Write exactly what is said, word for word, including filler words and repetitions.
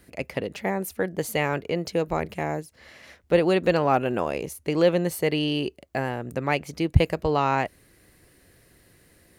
I could have transferred the sound into a podcast, but it would have been a lot of noise. They live in the city. Um, the mics do pick up a lot.